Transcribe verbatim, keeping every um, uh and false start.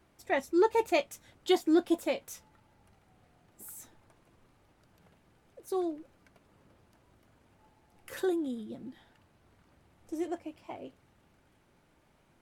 stress. Look at it. Just look at it. It's, it's all clingy and... Does it look okay?